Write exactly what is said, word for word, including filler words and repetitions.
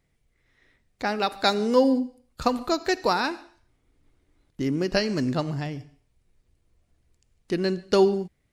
Càng đọc càng ngu, không có kết quả, thì mới thấy mình không hay. Cho nên tu